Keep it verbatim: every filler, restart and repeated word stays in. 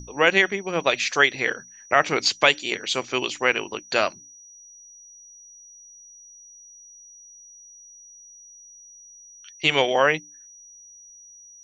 red hair people have like straight hair. Naruto had spiky hair, so if it was red, it would look dumb. Himawari.